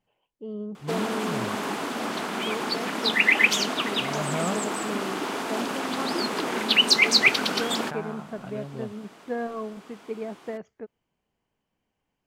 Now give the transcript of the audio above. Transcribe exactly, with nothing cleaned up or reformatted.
Então, querendo saber a transmissão, se teria acesso pelo